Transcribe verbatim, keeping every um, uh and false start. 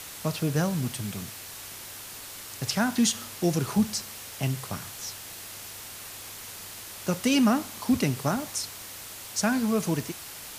wat we wel moeten doen. Het gaat dus over goed en kwaad. Dat thema, goed en kwaad, zagen we voor het